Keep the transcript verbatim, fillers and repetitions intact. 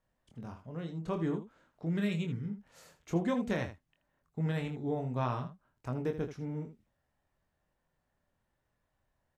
오늘 인터뷰 국민의힘 조경태 국민의힘 의원과 당대표 중